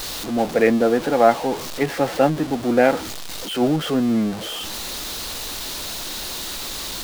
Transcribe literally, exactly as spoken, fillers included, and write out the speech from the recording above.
como prenda de trabajo, es bastante popular su uso en niños.